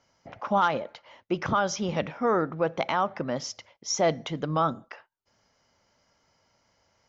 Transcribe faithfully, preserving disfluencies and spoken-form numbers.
quiet, because he had heard what the alchemist said to the monk.